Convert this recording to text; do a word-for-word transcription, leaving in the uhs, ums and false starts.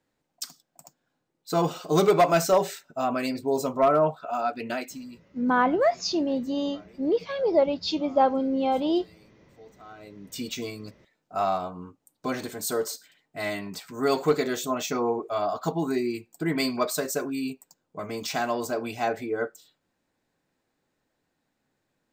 So, a little bit about myself. Uh, my name is Will Zambrano. Uh, I've been in I T. معلوم است چی میگی؟ میفهمی داری چی به زبون میاری؟ Full-time teaching, um, bunch of different certs. And real quick, I just want to show uh, a couple of the three main websites that we, or main channels that we have here.